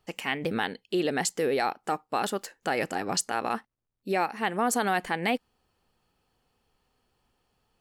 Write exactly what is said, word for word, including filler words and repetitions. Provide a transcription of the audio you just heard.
se Candyman ilmestyy ja tappaa sut tai jotain vastaavaa. Ja hän vaan sanoo, että hän ei